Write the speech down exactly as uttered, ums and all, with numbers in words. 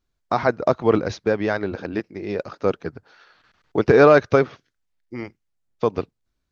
احد اكبر الاسباب يعني اللي خلتني ايه اختار كده. وانت ايه رايك طيب؟ مم. اتفضل.